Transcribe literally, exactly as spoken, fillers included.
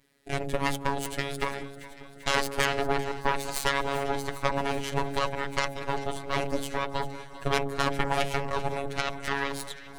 Into Miss Bowles Tuesday, as television across the ceremony was the culmination of Governor Kathy Hochul's lengthy struggle to make confirmation of a new top jurist.